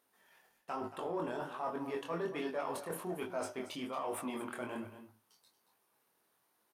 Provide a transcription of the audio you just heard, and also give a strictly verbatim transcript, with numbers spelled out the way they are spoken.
Dank Drohne haben wir tolle Bilder aus der Vogelperspektive aufnehmen können.